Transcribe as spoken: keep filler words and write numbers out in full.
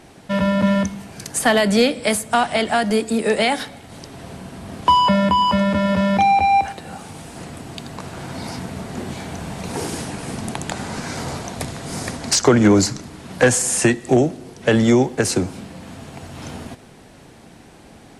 Saladier, S A L A D I E R. Scoliose, S C O L I O S E.